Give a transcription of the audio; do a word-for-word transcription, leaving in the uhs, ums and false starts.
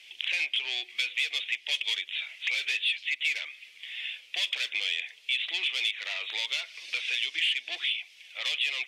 U Centru bezbjednosti Podgorica sljedeće, citiram: potrebno je iz službenih razloga da se Ljubiši Buhi, rođenom